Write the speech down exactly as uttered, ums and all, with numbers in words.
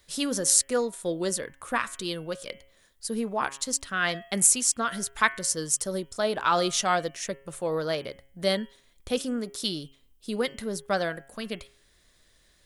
He was a skillful wizard, crafty and wicked, so he watched his time and ceased not his practices till he played Ali Shar the trick before related. Then, taking the key, he went to his brother and acquainted him